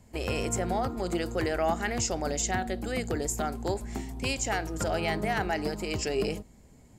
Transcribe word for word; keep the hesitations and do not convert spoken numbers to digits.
اعتماد مدیر کل راهن شمال شرق دوی گلستان گفت طی چند روز آینده عملیات اجرایی